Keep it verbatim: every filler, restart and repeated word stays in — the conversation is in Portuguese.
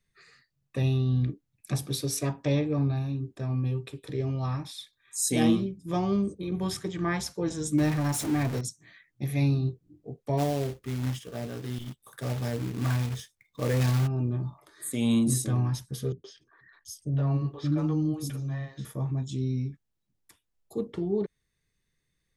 tem, as pessoas se apegam, né? Então meio que criam um laço. E Sim. aí vão em busca de mais coisas, né, relacionadas. E vem o pop misturado ali com aquela vibe mais coreana. Sim, Então sim. as pessoas estão buscando muito, né, forma de cultura